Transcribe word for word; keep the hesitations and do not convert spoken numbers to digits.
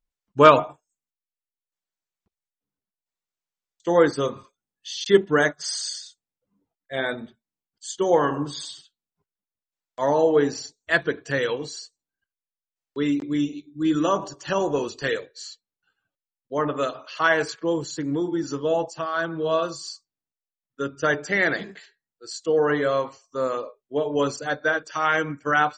Well, stories of shipwrecks and storms are always epic tales. We, we, we love to tell those tales. One of the highest grossing movies of all time was the Titanic, the story of the, what was at that time perhaps